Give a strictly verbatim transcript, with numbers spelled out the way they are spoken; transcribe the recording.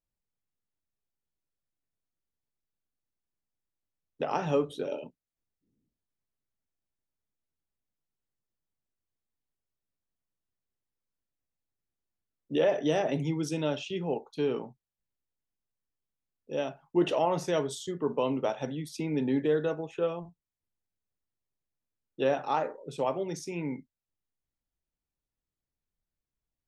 I hope so. Yeah, yeah, and he was in a She-Hulk too. Yeah, which honestly I was super bummed about. Have you seen the new Daredevil show? Yeah, I so I've only seen